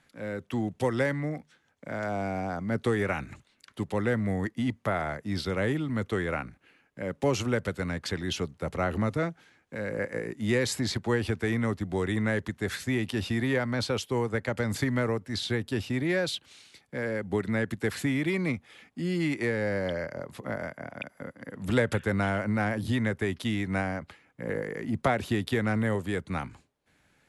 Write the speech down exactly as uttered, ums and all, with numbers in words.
ε, του πολέμου ε, με το Ιράν. Του πολέμου ΗΠΑ Ισραήλ με το Ιράν. Ε, πώς βλέπετε να εξελίσσονται τα πράγματα? Ε, η αίσθηση που έχετε είναι ότι μπορεί να επιτευχθεί η εκεχηρία μέσα στο δεκαπενθήμερο της εκεχηρίας? Ε, μπορεί να επιτευχθεί η ειρήνη ή ε, ε, βλέπετε να, να γίνεται εκεί, να ε, υπάρχει εκεί ένα νέο Βιετνάμ?